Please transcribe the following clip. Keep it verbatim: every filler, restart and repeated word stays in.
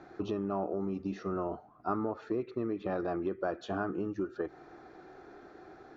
اوج ناامیدیشونو، اما فکر نمی‌کردم یه بچه هم اینجور فکر